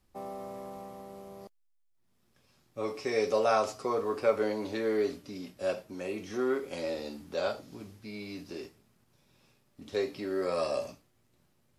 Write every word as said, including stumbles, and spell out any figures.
Okay, the last chord we're covering here is the F major, and that would be the, you take your uh,